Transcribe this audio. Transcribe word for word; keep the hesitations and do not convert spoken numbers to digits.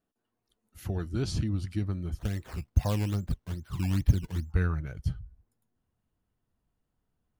For this he was given the thank the Parliament and created a baronet.